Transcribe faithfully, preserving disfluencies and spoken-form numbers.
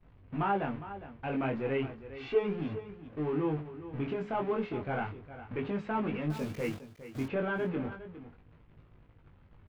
malam, almajirai, shehi, olo, bikin sabuwar shekara, bikin samun yancin kai, bikin ranar dimokuraɗiyya.